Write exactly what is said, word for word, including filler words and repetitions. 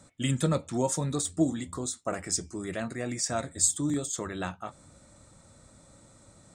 Linton obtuvo fondos públicos para que se pudieran realizar estudios sobre la Af.